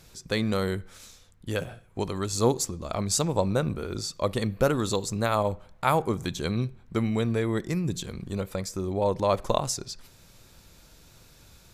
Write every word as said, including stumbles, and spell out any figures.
They know, yeah, what the results look like. I mean, some of our members are getting better results now out of the gym than when they were in the gym, you know, thanks to the Wild Live classes.